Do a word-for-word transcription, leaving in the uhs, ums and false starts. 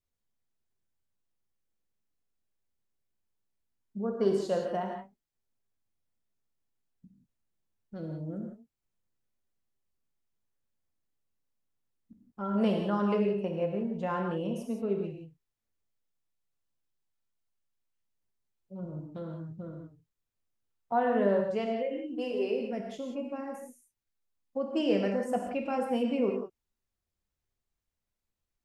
वो तेज चलता है। हम्म नहीं, नॉन लिविंग थिंग है भाई, जान नहीं है इसमें कोई भी। हम्म हम्म हम्म और जनरली ये बच्चों के पास होती है, मतलब सबके पास नहीं भी होती।